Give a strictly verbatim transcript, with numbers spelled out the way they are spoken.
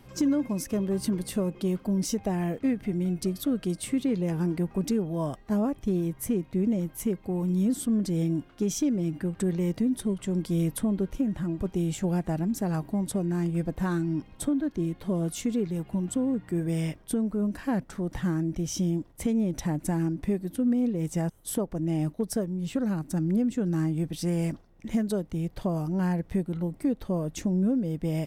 金融公司干部全部全给公司的二平民地主给处理了行个国际我，大话题在对内在过年松人给下面各种来顿促中给冲突天堂不得说话大人啥了工作难越不堂，冲突地托处理了工作各位，中共卡出堂的心，参年查账票个准备来家说不难，或者米数行咱们就难越不是。现在地托俺票个路具托穷有没别，